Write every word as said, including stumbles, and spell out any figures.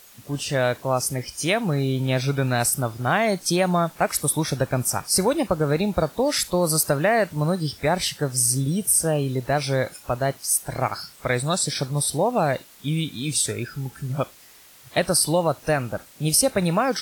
Куча классных тем и неожиданная основная тема, так что слушай до конца. Сегодня поговорим про то, что заставляет многих пиарщиков злиться или даже впадать в страх. Произносишь одно слово и, и все, их мукнет. Это слово «тендер». Не все понимают,